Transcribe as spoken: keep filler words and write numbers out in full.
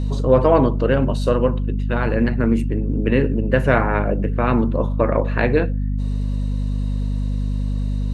بص، هو طبعا الطريقة مؤثرة برضه في الدفاع، لأن إحنا مش بن... بن- بندافع دفاع متأخر أو حاجة.